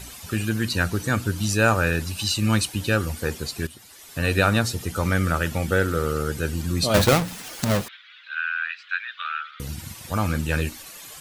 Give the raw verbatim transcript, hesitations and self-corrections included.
Plus de buts, il y a un côté un peu bizarre et difficilement explicable en fait, parce que l'année dernière c'était quand même la ribambelle, euh, David Luiz, ouais. tout ça. Ouais. Euh, et cette année, bah, voilà, on aime bien les